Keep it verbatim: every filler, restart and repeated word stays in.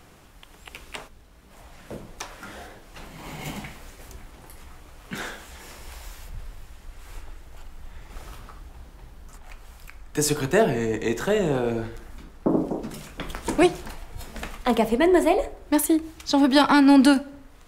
Ta secrétaire est, est très... Euh... Oui. Un café, mademoiselle? Merci. J'en veux bien un, non deux.